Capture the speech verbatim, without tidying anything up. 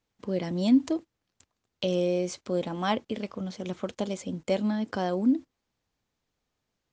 Empoderamiento es poder amar y reconocer la fortaleza interna de cada uno